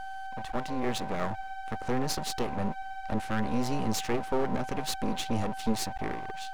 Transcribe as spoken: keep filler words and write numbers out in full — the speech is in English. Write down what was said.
And twenty years ago, for clearness of statement and for an easy and straightforward method of speech, he had few superiors.